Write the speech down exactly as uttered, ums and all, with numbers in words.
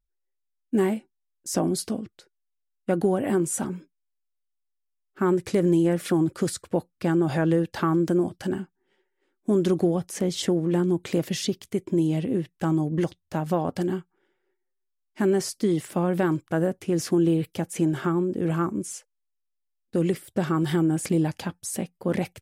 Nej, sa hon stolt. Jag går ensam. Han klev ner från kuskbocken och höll ut handen åt henne. Hon drog åt sig kjolen och klev försiktigt ner utan att blotta vaderna. Hennes styvfar väntade tills hon lirkat sin hand ur hans. Då lyfte han hennes lilla kappsäck och räckte